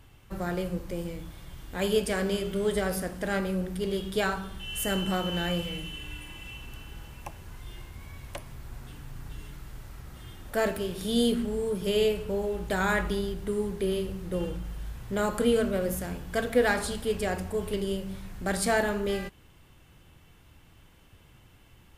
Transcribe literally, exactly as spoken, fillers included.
वाले होते हैं। आइए जाने दो हज़ार सत्रह में उनके लिए क्या संभावनाएं हैं। कर्क, ही, हु, हे, हो, डा, डी, डू, डे, डो। नौकरी और व्यवसाय, कर्क राशि के जातकों के लिए वर्षारंभ में